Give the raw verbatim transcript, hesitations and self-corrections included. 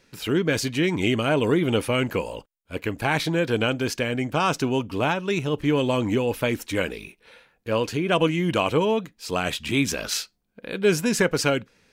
Through messaging, email, or even a phone call, a compassionate and understanding pastor will gladly help you along your faith journey. L T W dot org slash Jesus. Does this episode